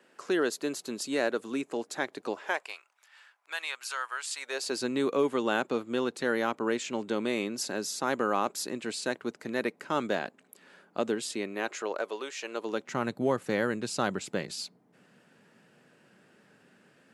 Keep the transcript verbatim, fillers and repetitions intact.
clearest instance yet of lethal tactical hacking. Many observers see this as a new overlap of military operational domains as cyber ops intersect with kinetic combat. Others see a natural evolution of electronic warfare into cyberspace.